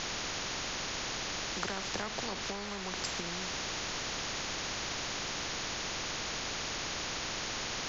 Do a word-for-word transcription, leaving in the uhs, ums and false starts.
Граф Дракула полный мультфильм.